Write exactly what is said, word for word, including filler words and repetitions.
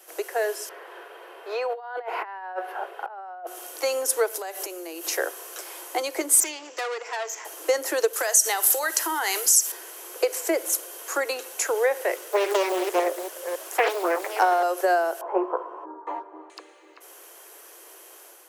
because you want to have uh, things reflecting nature. And you can see, though it has been through the press now four times, it fits pretty terrific within the framework of the paper.